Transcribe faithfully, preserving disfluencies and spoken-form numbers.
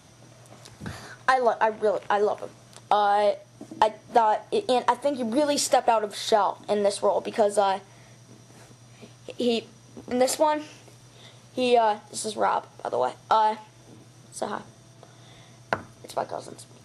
I love, I really, I love him. Uh, I thought, and I think he really stepped out of his shell in this role because uh, he, in this one, he, uh, this is Rob, by the way. Uh, so hi. It's my cousins.